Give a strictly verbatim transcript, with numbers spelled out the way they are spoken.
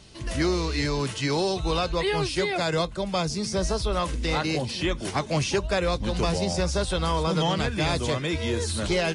E o, e o Diogo lá do Aconchego Carioca, é um barzinho sensacional que tem ali. Aconchego? Aconchego Carioca, é um barzinho bom. sensacional lá o da Dona Cátia. É lindo, né? Que é